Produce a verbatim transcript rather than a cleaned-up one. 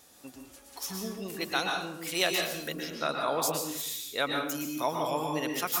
klugen, Gedanken, kreativen Menschen da draußen, ja, die brauchen auch irgendwie eine Plattform.